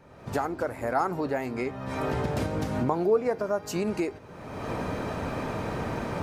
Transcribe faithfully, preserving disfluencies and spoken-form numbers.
जानकर हैरान हो जाएंगे। मंगोलिया तथा चीन के